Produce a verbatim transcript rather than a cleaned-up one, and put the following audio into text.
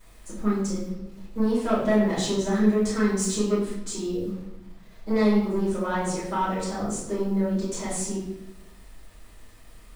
disappointed, and you felt then that she was a hundred times too good for, to you. And now you believe the lies your father tells, though you know he detests you.